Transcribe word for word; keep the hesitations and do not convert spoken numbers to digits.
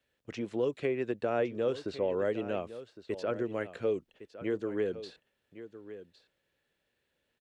But you've located the diagnosis all right enough. It's under my coat, near the ribs.